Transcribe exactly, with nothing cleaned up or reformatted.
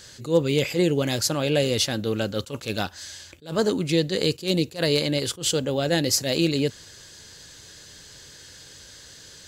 goobaya xiriir wanaagsan oo ay la yeeshaan dowladda Turkiga labada ujeedo ee keeni karaya inay isku soo dhawaadaan Israa'iil iyo